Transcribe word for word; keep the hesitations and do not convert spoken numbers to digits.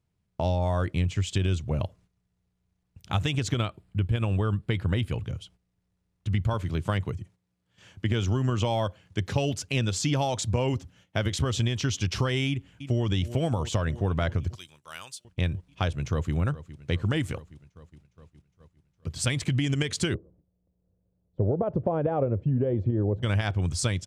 are interested as well. I think it's going to depend on where Baker Mayfield goes, to be perfectly frank with you. Because rumors are the Colts and the Seahawks both have expressed an interest to trade for the former starting quarterback of the Cleveland Browns and Heisman Trophy winner, Baker Mayfield. But the Saints could be in the mix too. So we're about to find out in a few days here what's going to happen with the Saints